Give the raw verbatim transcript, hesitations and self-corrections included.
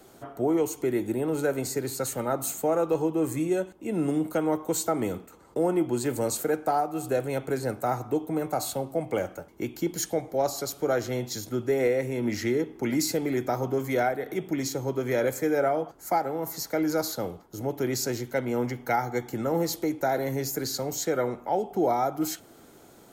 Apoio aos peregrinos devem ser estacionados fora da rodovia e nunca no acostamento. Ônibus e vans fretados devem apresentar documentação completa. Equipes compostas por agentes do D R M G, Polícia Militar Rodoviária e Polícia Rodoviária Federal farão a fiscalização. Os motoristas de caminhão de carga que não respeitarem a restrição serão autuados.